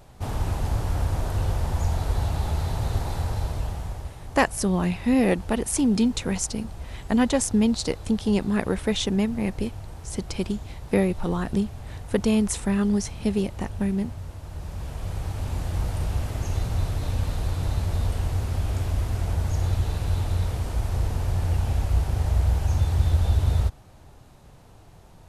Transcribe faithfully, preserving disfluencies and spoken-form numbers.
That's all I heard, but it seemed interesting, and I just mentioned it thinking it might refresh your memory a bit, said Teddy, very politely, for Dan's frown was heavy at that moment.